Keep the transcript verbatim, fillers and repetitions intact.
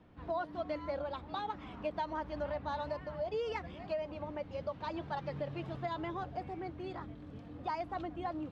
Pozos del Cerro de las Pavas, que estamos haciendo reparación de tuberías, que venimos metiendo caños para que el servicio sea mejor. Esa es mentira. Ya esa mentira ni